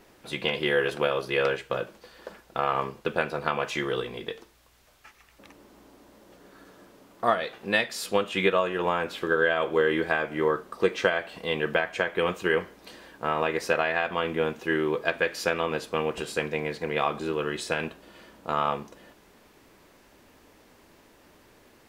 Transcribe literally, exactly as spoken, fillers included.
so you can't hear it as well as the others, but um, depends on how much you really need it. Alright, next, once you get all your lines figured out where you have your click track and your backtrack going through, uh, like I said, I have mine going through F X send on this one, which is the same thing as going to be auxiliary send. Um,